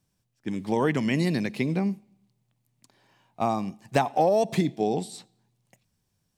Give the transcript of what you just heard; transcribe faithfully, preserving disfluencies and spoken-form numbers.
He's given glory, dominion, and a kingdom. Um, that all peoples